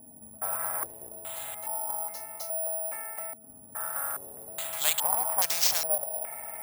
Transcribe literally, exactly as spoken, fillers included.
Like any tradition